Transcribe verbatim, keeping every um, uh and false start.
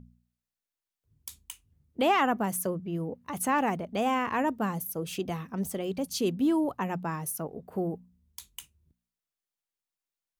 Ɗaya a raba sau biyu a tara da ɗaya a raba sau shida, amsar ita ce biyu a raba sau uku.